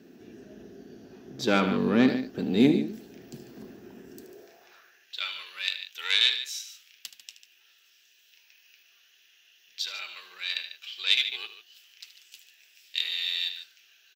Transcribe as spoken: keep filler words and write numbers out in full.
Ja Morant, Panini. Ja Morant, Threads. Ja Morant, Playbook. And